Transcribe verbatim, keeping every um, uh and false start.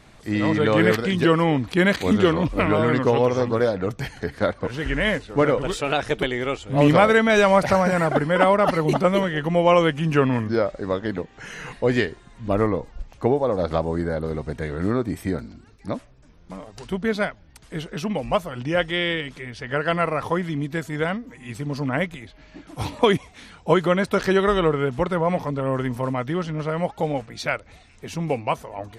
Y no, o sea, ¿quién es Kim Jong-un? ¿Quién es Kim Jong-un? Pues el único gordo de Corea del Norte, claro. No sé quién es. Bueno, un personaje peligroso. ¿eh? Mi madre me ha llamado esta mañana a primera hora preguntándome que cómo va lo de Kim Jong-un. Ya, imagino. Oye, Manolo, ¿cómo valoras la movida de lo de Lopetegui? En una notición, ¿no? Bueno, tú piensas, es, es un bombazo. El día que, que se cargan a Rajoy, dimite Zidane, hicimos una X. Hoy, hoy con esto es que yo creo que los de deportes vamos contra los de informativos y no sabemos cómo pisar. Es un bombazo, aunque